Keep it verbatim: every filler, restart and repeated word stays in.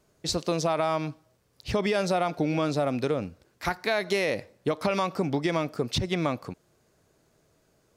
있었던 사람, 협의한 사람, 공모한 사람들은 각각의 역할만큼, 무게만큼, 책임만큼